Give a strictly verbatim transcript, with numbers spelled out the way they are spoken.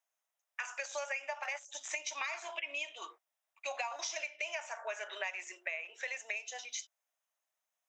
as pessoas ainda parecem que tu te sente mais oprimido. Porque o gaúcho, ele tem essa coisa do nariz em pé. Infelizmente, a gente